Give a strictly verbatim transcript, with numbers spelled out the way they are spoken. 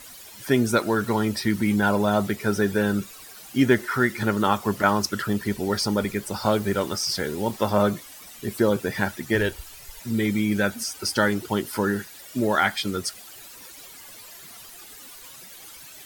things that were going to be not allowed because they then either create kind of an awkward balance between people where somebody gets a hug, they don't necessarily want the hug, they feel like they have to get it. Maybe that's the starting point for more action that's